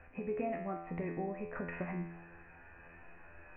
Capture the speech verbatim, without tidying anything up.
He began at once to do all he could for him.